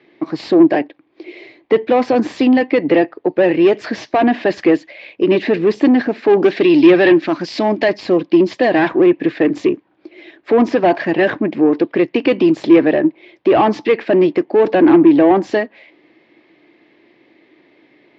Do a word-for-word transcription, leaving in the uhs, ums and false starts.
gesondheid. Dit plaas aansienlike druk op 'n reeds gespanne fiskus en het verwoestende gevolge vir die lewering van gesondheidsorgdienste reg oor die provinsie. Fondse wat gerig moet word op kritieke dienslewering, die aanspreek van die tekort aan ambulanse,